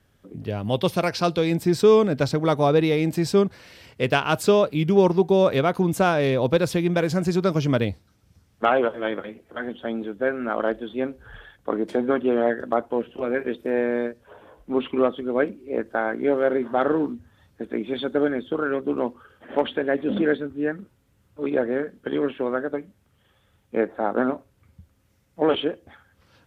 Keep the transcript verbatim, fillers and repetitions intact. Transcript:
Ja, motozarrak salto egin zizun, eta segulako aberia egin zizun, eta atzo hiru orduko ebakuntza e, operazio egin behar izan zizuten, Josimari? Bai, bai, bai, bai. Ebakuntza egin zuten, horretu ziren, porque tendon bat postua dut, este muskulu batzuk bai, eta gero berriz barrun, ez da izesaten ez zurren otuno, posten gaitu zira esan ziren, oiak, eh, peligroso dakatoi. Eta, bueno, hola xe.